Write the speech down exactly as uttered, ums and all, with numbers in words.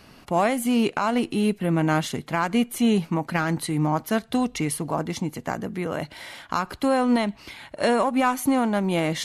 poeziji, ali i prema našoj tradiciji, Mokranjcu i Mozartu, čije su godišnjice tada bile aktuelne, objasnio nam je